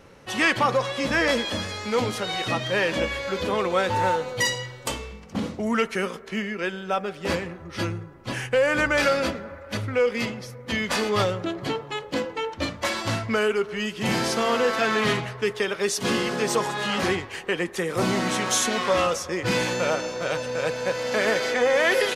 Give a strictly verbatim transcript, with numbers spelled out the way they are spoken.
Qui est pas d'orchidée? Non, ça lui rappelle le temps lointain où le cœur pur et l'âme vierge et les mélons fleurissent du coin. Mais depuis qu'il s'en est allé, dès qu'elle respire des orchidées, elle éternue sur son passé.